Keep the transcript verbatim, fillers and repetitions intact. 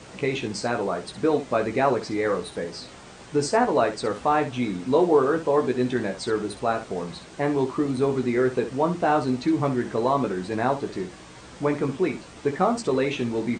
communication satellites built by the Galaxy Aerospace. The satellites are five G lower Earth orbit internet service platforms and will cruise over the Earth at one thousand two hundred kilometers in altitude. When complete, the constellation will be